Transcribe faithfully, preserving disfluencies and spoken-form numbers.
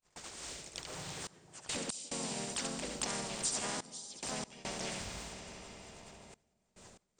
Включи музыку для радости.